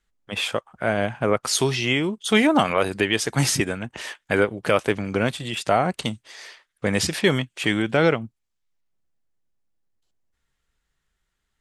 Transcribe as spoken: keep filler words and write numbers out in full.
Micho- É, ela surgiu, surgiu não, ela já devia ser conhecida, né? Mas o que ela teve um grande destaque foi nesse filme, Tigre e o Dragão.